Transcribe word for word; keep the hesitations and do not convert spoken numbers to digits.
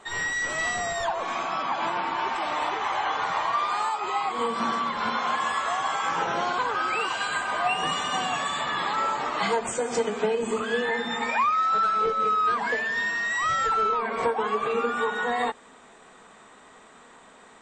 I had such an amazing year, and I would be nothing if it weren't for my beautiful friend.